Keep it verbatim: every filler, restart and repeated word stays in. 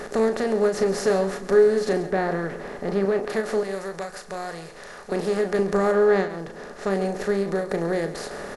Thornton was himself bruised and battered, and he went carefully over Buck's body when he had been brought around, finding three broken ribs.